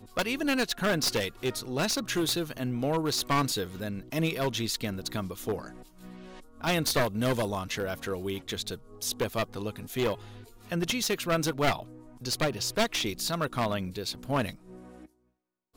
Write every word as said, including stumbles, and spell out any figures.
But even in its current state, it's less obtrusive and more responsive than any L G skin that's come before. I installed Nova Launcher after a week just to spiff up the look and feel, and the G six runs it well, despite a spec sheet some are calling disappointing.